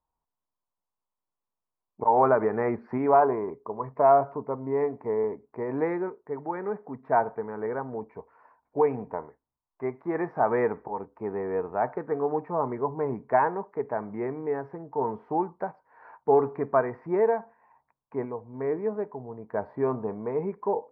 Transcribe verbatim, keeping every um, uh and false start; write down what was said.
Hola, Vianey, sí, vale, ¿cómo estás tú también? Qué, qué, alegro- qué bueno escucharte, me alegra mucho. Cuéntame, ¿qué quieres saber? Porque de verdad que tengo muchos amigos mexicanos que también me hacen consultas, porque pareciera que los medios de comunicación de México